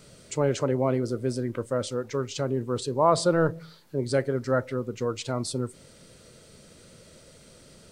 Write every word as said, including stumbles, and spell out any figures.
twenty twenty-one, he was a visiting professor at Georgetown University Law Center and executive director of the Georgetown Center